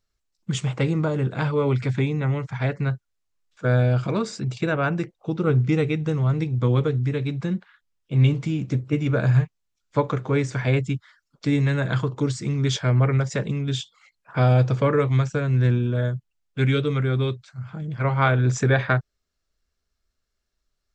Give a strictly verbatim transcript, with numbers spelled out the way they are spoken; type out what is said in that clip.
مش محتاجين بقى للقهوة والكافيين عموما في حياتنا. فخلاص انت كده بقى عندك قدرة كبيرة جدا وعندك بوابة كبيرة جدا ان انت تبتدي بقى ها افكر كويس في حياتي، ابتدي ان انا اخد كورس انجليش، همرن نفسي على الانجليش، هتفرغ مثلا لل لرياضة من الرياضات، يعني هروح على السباحة.